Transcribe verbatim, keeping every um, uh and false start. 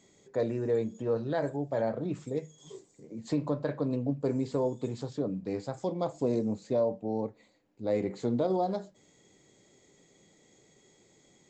calibre veintidós largo para rifle, eh, sin contar con ningún permiso o autorización. De esa forma fue denunciado por la Dirección de Aduanas